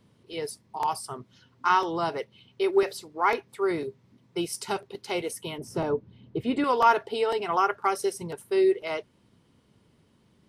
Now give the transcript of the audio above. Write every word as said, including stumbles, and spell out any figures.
is awesome. I love it. It whips right through these tough potato skins. So if you do a lot of peeling and a lot of processing of food at